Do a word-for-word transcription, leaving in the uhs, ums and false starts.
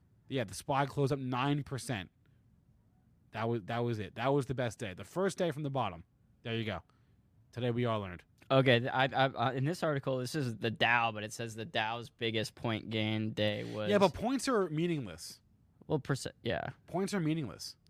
Yeah, the S P Y closed up nine percent. That was that was it. That was the best day. The first day from the bottom. There you go. Today we all learned. Okay, I, I, I, in this article, this is the Dow, but it says the Dow's biggest point gain day was... Yeah, but points are meaningless. Well, percent, yeah. Points are meaningless.